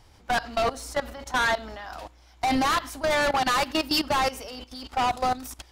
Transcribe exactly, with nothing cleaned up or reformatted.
but most of the time, no. And that's where when I give you guys A P problems,